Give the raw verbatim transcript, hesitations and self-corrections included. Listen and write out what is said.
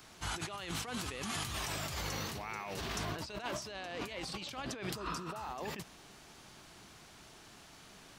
the guy in front of him. Wow. And so that's, uh, yeah, he's trying to overtake Duval.